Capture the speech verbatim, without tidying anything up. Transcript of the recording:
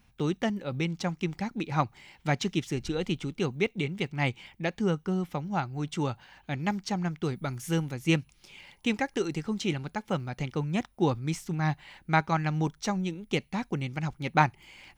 tối tân ở bên trong kim các bị hỏng và chưa kịp sửa chữa thì chú Tiểu biết đến việc này đã thừa cơ phóng hỏa ngôi chùa năm trăm năm tuổi bằng rơm và diêm. Kim Các Tự thì không chỉ là một tác phẩm mà thành công nhất của Mitsuma mà còn là một trong những kiệt tác của nền văn học Nhật Bản.